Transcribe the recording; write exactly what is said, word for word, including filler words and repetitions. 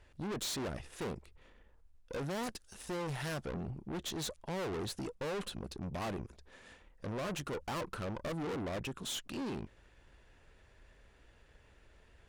you would see, I think, that thing happen which is always the ultimate embodiment and logical outcome of your logical scheme.